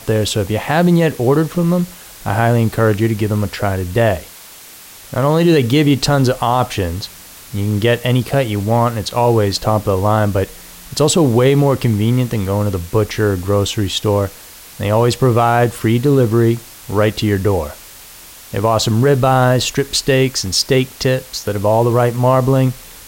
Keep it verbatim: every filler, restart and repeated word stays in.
there. So if you haven't yet ordered from them, I highly encourage you to give them a try today. Not only do they give you tons of options, you can get any cut you want, and it's always top of the line, but it's also way more convenient than going to the butcher or grocery store. They always provide free delivery right to your door. They have awesome ribeyes, strip steaks, and steak tips that have all the right marbling.